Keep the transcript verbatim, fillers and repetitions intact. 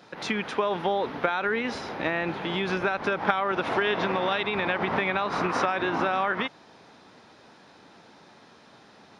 Two twelve volt batteries, and he uses that to power the fridge and the lighting and everything else inside his uh, R V.